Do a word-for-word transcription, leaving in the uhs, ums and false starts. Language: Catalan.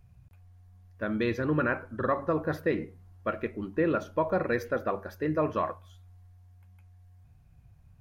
També és anomenat Roc del Castell, perquè conté les poques restes del castell dels Horts.